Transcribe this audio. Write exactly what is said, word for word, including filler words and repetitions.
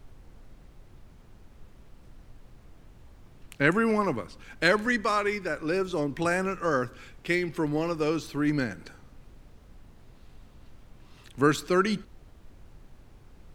Every one of us. Everybody that lives on planet Earth came from one of those three men. Verse thirty.